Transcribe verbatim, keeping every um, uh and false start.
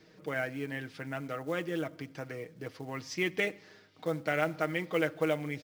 Pues allí en el Fernando Argüelles, en las pistas de, de fútbol siete, contarán también con la Escuela Municipal